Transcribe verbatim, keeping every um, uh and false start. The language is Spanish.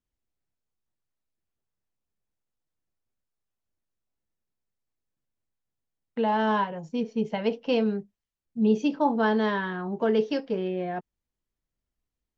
Claro, sí, sí, sabés que mm, mis hijos van a un colegio que